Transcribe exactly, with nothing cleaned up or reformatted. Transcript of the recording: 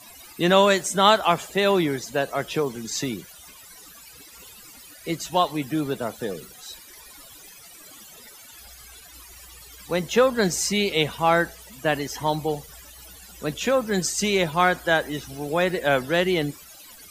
You know, it's not our failures that our children see. It's what we do with our failures. When children see a heart that is humble, when children see a heart that is ready, uh, ready and